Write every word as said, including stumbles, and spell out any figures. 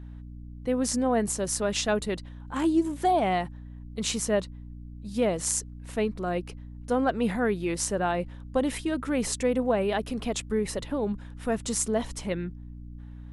There was no answer, so I shouted, "Are you there?" And she said, "Yes," faint-like. "Don't let me hurry you," said I, "but if you agree straight away I can catch Bruce at home, for I've just left him."